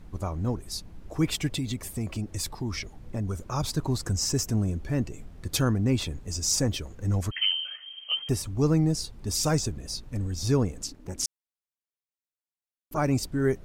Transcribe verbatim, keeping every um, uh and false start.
without notice. Quick strategic thinking is crucial, and with obstacles consistently impending, determination is essential in overcoming this willingness, decisiveness, and resilience that fighting spirit